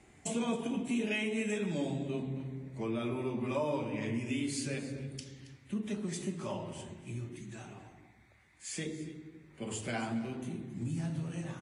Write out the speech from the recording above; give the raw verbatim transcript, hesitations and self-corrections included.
mostrò tutti i regni del mondo con la loro gloria e gli disse: tutte queste cose io ti darò se prostrandoti mi adorerai.